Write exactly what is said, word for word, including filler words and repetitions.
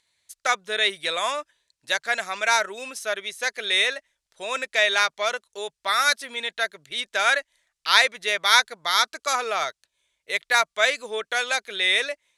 स्तब्ध रहि गेलहुँ जखन हमरा रूम सर्विसक लेल फोन कयला पर ओ पाँच मिनटक भीतर आबि जयबाक बात कहलक। एकटा पैघ होटलक लेल